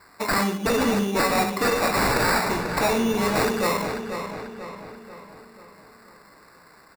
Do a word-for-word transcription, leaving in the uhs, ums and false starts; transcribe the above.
I believe that I could have started ten years ago.